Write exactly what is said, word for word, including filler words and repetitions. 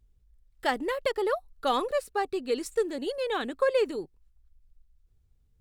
కర్ణాటకలో కాంగ్రెస్ పార్టీ గెలుస్తుందని నేను అనుకోలేదు.